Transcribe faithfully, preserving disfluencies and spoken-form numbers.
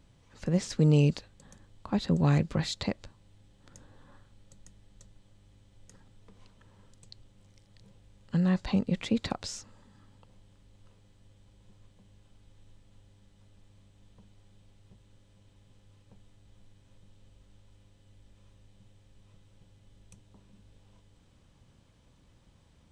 For this we need quite a wide brush tip. And now paint your treetops.